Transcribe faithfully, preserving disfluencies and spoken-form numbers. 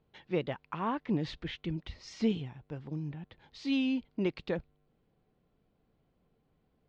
werde Agnes bestimmt sehr bewundert. Sie nickte.